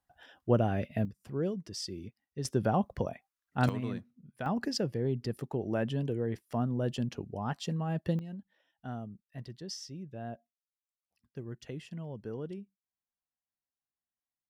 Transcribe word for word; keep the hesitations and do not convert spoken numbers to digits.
what I am thrilled to see is the Valk play. I totally. mean, Valk is a very difficult legend, a very fun legend to watch, in my opinion. Um, and to just see that the rotational ability